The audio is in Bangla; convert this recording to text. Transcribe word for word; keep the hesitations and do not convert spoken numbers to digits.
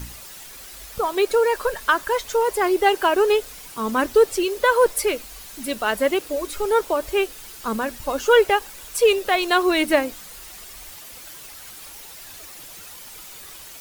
টমেটোর এখন আকাশ ছোঁয়া চাহিদার কারণে আমার তো চিন্তা হচ্ছে যে বাজারে পৌঁছানোর পথে আমার ফসলটা ছিনতাই না হয়ে যায়।